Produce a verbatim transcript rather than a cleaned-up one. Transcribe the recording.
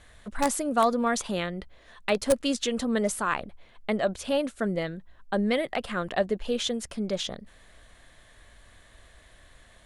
Pressing Valdemar's hand, I took these gentlemen aside, and obtained from them a minute account of the patient's condition.